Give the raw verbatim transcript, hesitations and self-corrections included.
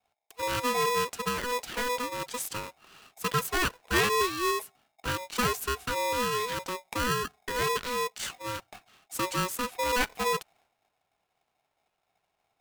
Joseph